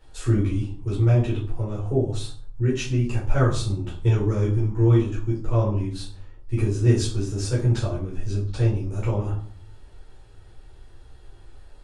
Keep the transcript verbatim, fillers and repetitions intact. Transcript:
Srugi was mounted upon a horse richly caparisoned in a robe embroidered with palm leaves, because this was the second time of his obtaining that honour.